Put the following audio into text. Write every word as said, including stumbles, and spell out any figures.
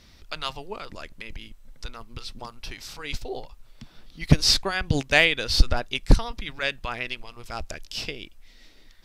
another word, like maybe the numbers one, two, three, four. You can scramble data so that it can't be read by anyone without that key.